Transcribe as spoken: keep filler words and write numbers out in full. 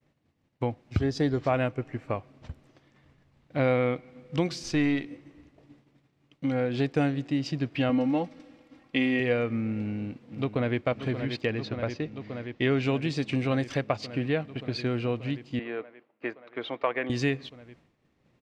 Bon, je vais essayer de parler un peu plus fort. Euh, donc, c'est, euh, j'ai été invité ici depuis un moment et euh, donc on n'avait pas prévu ce qui allait se passer. Et aujourd'hui, c'est une journée très particulière puisque c'est aujourd'hui qui, euh, que sont organisées